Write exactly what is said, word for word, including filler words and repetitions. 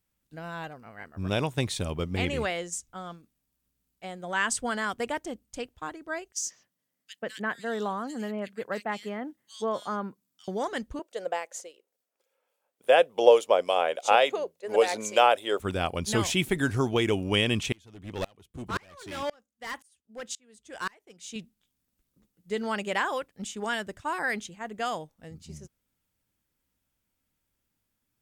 No, I don't know. Remember? I don't think so, but maybe. Anyways, um, and the last one out, they got to take potty breaks, but not very long, and then they have to get right back in. Well, um, a woman pooped in the back seat. That blows my mind. She I was not here for that one. So no. She figured her way to win and chase other people out was poop in the back seat. I don't know if that's what she was doing. I think she didn't want to get out, and she wanted the car, and she had to go. And she says,